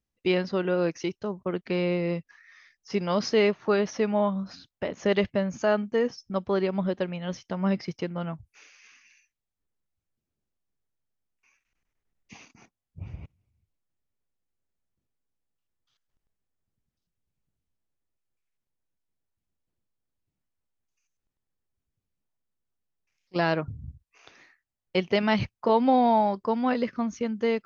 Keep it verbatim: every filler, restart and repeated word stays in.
pienso, luego existo, porque si no se fuésemos pe- seres pensantes, no podríamos determinar si estamos existiendo o no. Claro. El tema es cómo, cómo él es consciente,